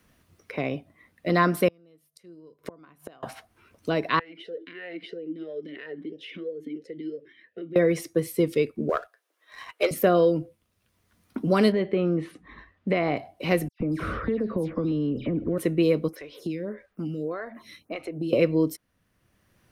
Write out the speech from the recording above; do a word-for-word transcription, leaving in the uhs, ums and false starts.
Okay. And I'm saying this too for myself. Like I actually, I actually know that I've been chosen to do a very specific work. And so one of the things that has been critical for me in order to be able to hear more and to be able to